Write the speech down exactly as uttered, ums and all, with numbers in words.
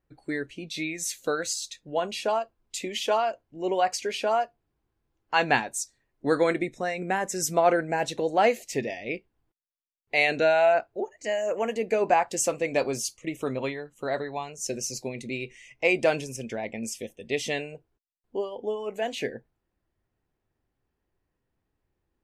Queer P G's first one-shot, two-shot, little extra shot. I'm Mads. We're going to be playing Mads' Modern Magical Life today. And, uh, wanted to, wanted to go back to something that was pretty familiar for everyone, so this is going to be a Dungeons and Dragons fifth edition little, little adventure.